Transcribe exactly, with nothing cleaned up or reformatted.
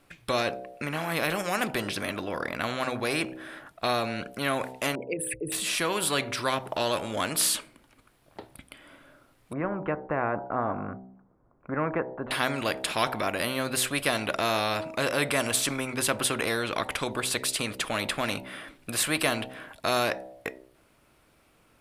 But, you know, I, I don't want to binge The Mandalorian. I want to wait. Um, you know, and if, if shows like drop all at once, we don't get that, um, we don't get the time to like talk about it. And, you know, this weekend, uh, again, assuming this episode airs October sixteenth, twenty twenty, this weekend, uh,